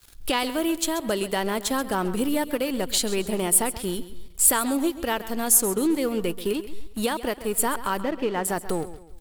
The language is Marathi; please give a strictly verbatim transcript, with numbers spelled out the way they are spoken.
कॅल्व्हरीच्या बलिदानाच्या गांभीर्याकडे लक्ष वेधण्यासाठी सामूहिक प्रार्थना सोडून देऊन देखील या प्रथेचा आदर केला जातो.